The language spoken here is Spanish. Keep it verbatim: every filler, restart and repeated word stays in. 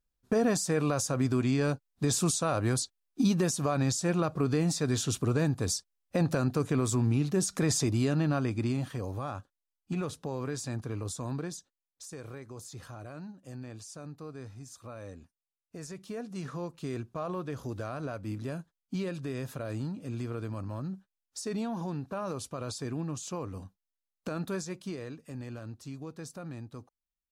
perecer la sabiduría de sus sabios y desvanecer la prudencia de sus prudentes, en tanto que los humildes crecerían en alegría en Jehová, y los pobres entre los hombres se regocijarán en el Santo de Israel. Ezequiel dijo que el palo de Judá, la Biblia, y el de Efraín, el libro de Mormón, serían juntados para ser uno solo. Tanto Ezequiel en el Antiguo Testamento